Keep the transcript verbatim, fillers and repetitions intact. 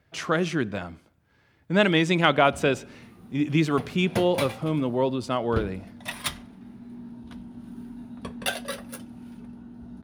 treasured them. Isn't that amazing how God says, these were people of whom the world was not worthy?